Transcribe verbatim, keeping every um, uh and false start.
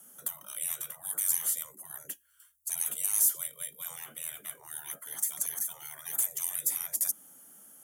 the, yeah, the work is actually important. So like, yes, we, we, we want to be in a bit more like practical, tactical mode, and I can join tend to